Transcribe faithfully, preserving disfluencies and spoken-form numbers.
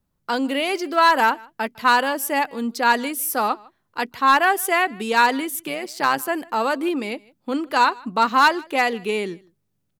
अंग्रेज द्वारा अठारह सए उनचालीस सँ अठारह सए बियालीस के शासन अवधिमे हुनका बहाल कयल गेल।